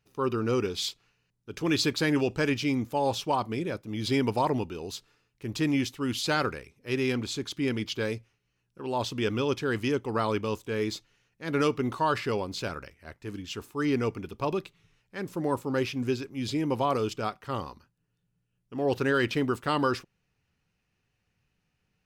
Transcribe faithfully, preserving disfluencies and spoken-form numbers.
further notice. The twenty-sixth Annual Petit Jean Fall Swap Meet at the Museum of Automobiles continues through Saturday, eight a.m. to six p.m. each day. There will also be a military vehicle rally both days and an open car show on Saturday. Activities are free and open to the public, and for more information, visit museum of autos dot com. The Morrilton Area Chamber of Commerce